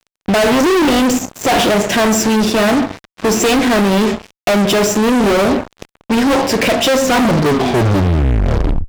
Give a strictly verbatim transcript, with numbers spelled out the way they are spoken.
By using names such as Tan Swie Hian, Hussein Hanif, and Jocelyne Yeoh, we hope to capture some of the common